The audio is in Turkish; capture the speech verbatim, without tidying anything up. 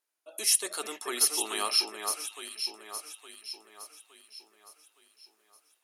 Üçte kadın polis bulunuyor.